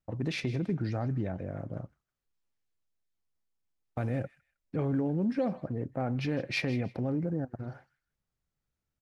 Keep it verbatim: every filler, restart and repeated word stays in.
Bir de şehir de güzel bir yer yani. Hani öyle olunca hani bence şey yapılabilir yani.